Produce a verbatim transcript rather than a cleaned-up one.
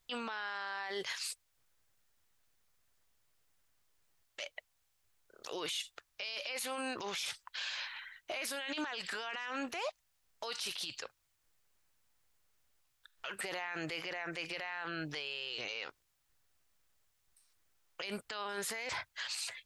animal. Uy, eh, es un, uy, ¿es un animal grande o chiquito? Grande, grande, grande. Entonces,